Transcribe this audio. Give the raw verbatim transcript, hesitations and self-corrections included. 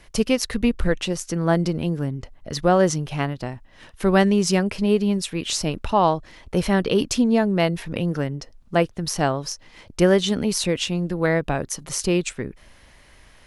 Tickets could be purchased in London, England, as well as in Canada. For when these young Canadians reached Saint Paul, they found eighteen young men from England, like themselves, diligently searching the whereabouts of the stage route.